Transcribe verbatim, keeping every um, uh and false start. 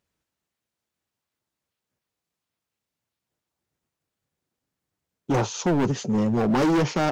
いや、そうですね。もう毎朝